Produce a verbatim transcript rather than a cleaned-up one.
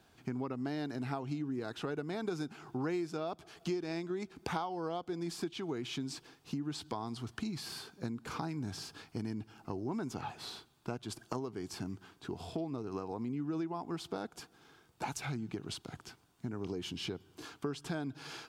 in what a man and how he reacts, right? A man doesn't raise up, get angry, power up in these situations. He responds with peace and kindness. And in a woman's eyes, that just elevates him to a whole nother level. I mean, you really want respect? That's how you get respect in a relationship. Verse ten,